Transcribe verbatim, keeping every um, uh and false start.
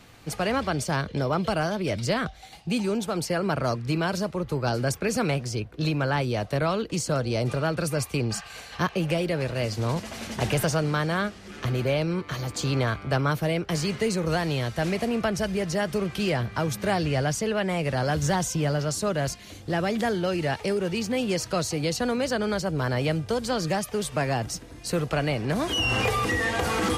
Ens parem a pensar, no vam parar de viatjar. Dilluns vam ser al Marroc, dimarts a Portugal, després a Mèxic, l'Himàlaia, Terol i Sòria, entre d'altres destins. Ah, i gairebé res, no? Aquesta setmana anirem a la Xina. Demà farem Egipte i Jordània. També tenim pensat viatjar a Turquia, Austràlia, la Selva Negra, l'Alsàcia, les Açores, la Vall del Loira, Euro Disney i Escòcia. I això només en una setmana, i amb tots els gastos pagats. Sorprenent, no?